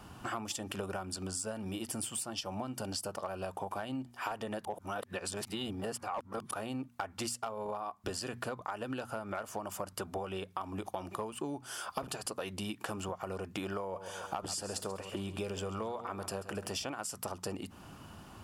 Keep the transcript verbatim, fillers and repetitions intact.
خمسة كيلوغرام زمزان مئة وستة وثمانين نستقلل كوكايين حادنة لعزفتي مستعب كاين عديس أبوا بزركب علم لخا معرفون فرت بولي عملق أم كوزو أب تحت قيدي كمزو على ردي له أب سلسة ورحي جيرزولو عمتا كلتشن عسى تغلتن